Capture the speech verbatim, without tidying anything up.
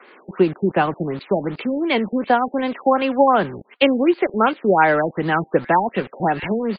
between two thousand seventeen and two thousand twenty-one. In recent months, the I R S announced a batch of campaigns